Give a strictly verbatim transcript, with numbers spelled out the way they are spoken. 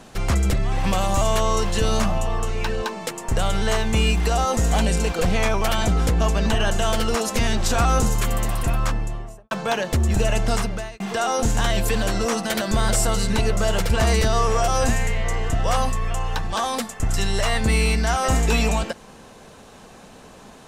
I'ma hold you, don't let me go. On this liquor hair run, hoping that I don't lose control. My brother, you gotta close the back door. I ain't finna lose none of my soldiers, nigga better play your role. Whoa, on, just let me know. Do you want the